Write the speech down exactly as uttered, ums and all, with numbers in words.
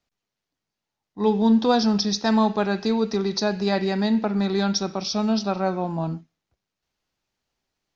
L'Ubuntu és un sistema operatiu utilitzat diàriament per milions de persones d'arreu del món.